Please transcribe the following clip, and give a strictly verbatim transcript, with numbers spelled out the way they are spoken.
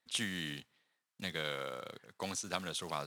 据那个公司他们的说法